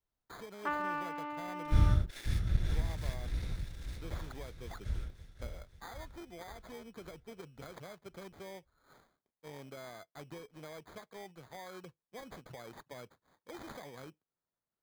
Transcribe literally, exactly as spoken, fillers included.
Good listening like a comedy drama. This is what this is. Uh, I will keep watching because I think it does have potential. And uh, I did, you know, I chuckled hard once or twice, but it was just alright.